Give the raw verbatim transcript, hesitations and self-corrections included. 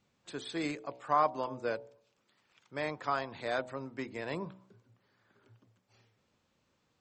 to see a problem that mankind had from the beginning.